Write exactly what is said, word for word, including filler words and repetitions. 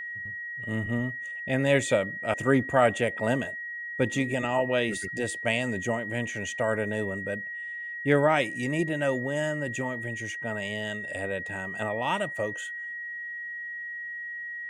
Mm-hmm. And there's a, a three project limit, but you can always disband the joint venture and start a new one. But you're right. You need to know when the joint venture is going to end ahead of time. And a lot of folks